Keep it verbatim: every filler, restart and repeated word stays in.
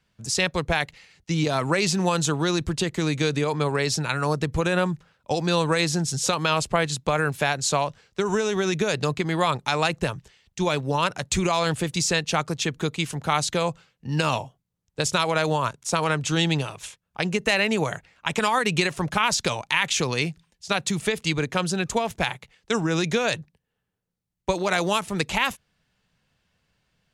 The sampler pack, the uh, raisin ones are really particularly good. The oatmeal raisin, I don't know what they put in them. Oatmeal and raisins and something else, probably just butter and fat and salt. They're really, really good. Don't get me wrong. I like them. Do I want a two dollars and fifty cents chocolate chip cookie from Costco? No. That's not what I want. It's not what I'm dreaming of. I can get that anywhere. I can already get it from Costco, actually. It's not two dollars and fifty cents, but it comes in a twelve pack. They're really good. But what I want from the cafe